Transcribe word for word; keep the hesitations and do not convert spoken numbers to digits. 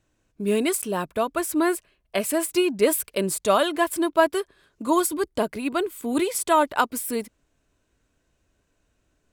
میٲنس لیپ ٹاپس منٛز S S D disk install گژھنہٕ پتہٕ گوس بہٕ تقریبا فوری سٹارٹ اپہٕ سۭتۍ